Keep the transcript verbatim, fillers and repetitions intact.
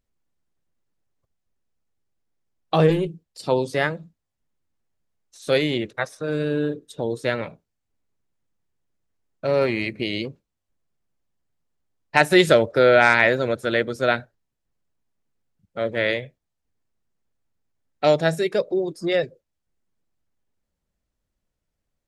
哎，抽象，所以它是抽象哦。鳄鱼皮，它是一首歌啊，还是什么之类？不是啦。OK，哦，它是一个物件。